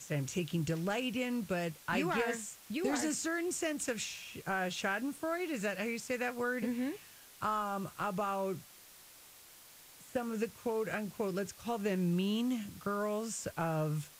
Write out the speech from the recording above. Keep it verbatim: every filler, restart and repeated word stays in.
I'm taking delight in, but I you guess are. You there's are. a certain sense of sh- uh, schadenfreude. Is that how you say that word? Mm-hmm. Um, about some of the quote unquote, let's call them mean girls of